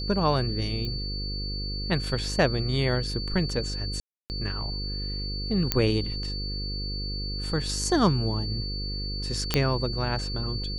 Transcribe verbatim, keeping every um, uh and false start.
but all in vain. And for seven years the princess had sat now and waited for someone to scale the glass mountain.